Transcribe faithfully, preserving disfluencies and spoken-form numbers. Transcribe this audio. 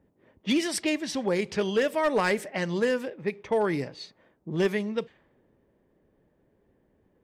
Jesus gave us a way to live our life and live victorious, living the